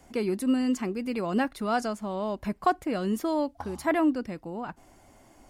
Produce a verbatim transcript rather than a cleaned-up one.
그러니까 요즘은 장비들이 워낙 좋아져서 백 커트 연속 그 아. 촬영도 되고